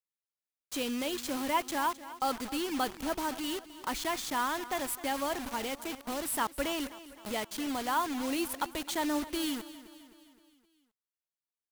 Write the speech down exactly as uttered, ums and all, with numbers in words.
चेन्नई शहराच्या अगदी मध्यभागी अशा शांत रस्त्यावर भाड्याचे घर सापडेल याची मला मुळीच अपेक्षा नव्हती.